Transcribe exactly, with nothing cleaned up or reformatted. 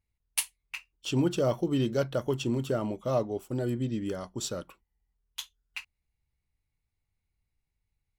Kimu kyakubiri gattako kimu kya mukaaga ofuna bibiri bya kusatu.